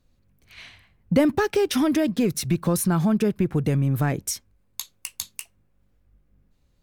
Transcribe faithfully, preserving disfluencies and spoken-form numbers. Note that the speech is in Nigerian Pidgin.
Dem package one hundred gifts because na one hundred people dem invite.